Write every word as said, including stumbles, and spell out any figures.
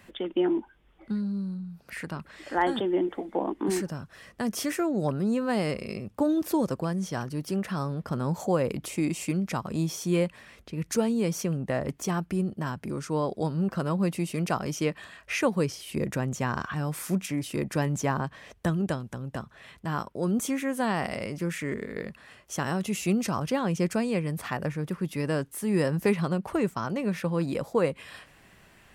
这边。嗯，是的，来这边读博。嗯、是的，那其实我们因为工作的关系啊，就经常可能会去寻找一些这个专业性的嘉宾。那比如说，我们可能会去寻找一些社会学专家，还有福祉学专家等等等等。那我们其实，在就是想要去寻找这样一些专业人才的时候，就会觉得资源非常的匮乏。那个时候也会